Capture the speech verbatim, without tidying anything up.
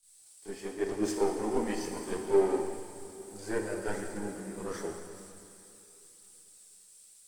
То есть я где-то высказал в другом месте смотрел, то зрение даже к нему не подошел.